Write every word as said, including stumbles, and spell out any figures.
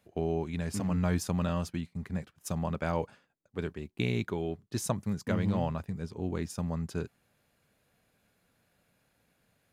or, you know, someone mm. knows someone else where you can connect with someone about, whether it be a gig or just something that's going mm-hmm. on. I think there's always someone to